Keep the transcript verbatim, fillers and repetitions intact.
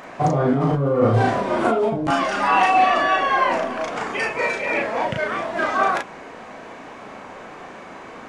By number four.